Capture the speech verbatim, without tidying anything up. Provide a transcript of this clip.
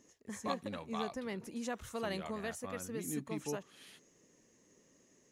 Sim, you know, exatamente. E já por falar em conversa, quero saber se conversaste...